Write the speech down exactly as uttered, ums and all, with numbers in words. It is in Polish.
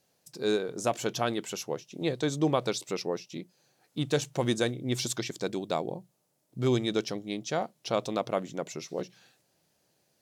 zaprzeczanie przeszłości. Nie, to jest duma też z przeszłości i też powiedzenie, nie wszystko się wtedy udało. Były niedociągnięcia, trzeba to naprawić na przyszłość.